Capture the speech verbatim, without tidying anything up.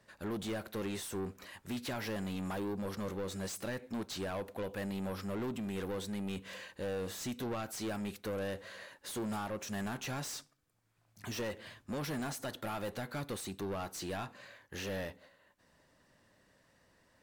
Ľudia, ktorí sú vyťažení, majú možno rôzne stretnutia, obklopení možno ľuďmi, rôznymi e, situáciami, ktoré sú náročné na čas, že môže nastať práve takáto situácia, že